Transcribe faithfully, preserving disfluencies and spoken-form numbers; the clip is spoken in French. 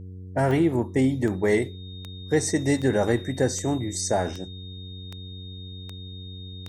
arrive au pays de Wei, précédé de la réputation du sage.